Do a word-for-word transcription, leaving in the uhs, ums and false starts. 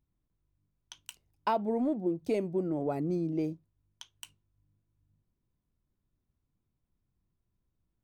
Agbụrụ m bụ nke mbụ n'ụwa niile.